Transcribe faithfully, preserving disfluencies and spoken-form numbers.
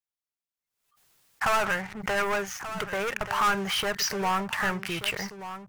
However, there was debate upon the ship's long-term future.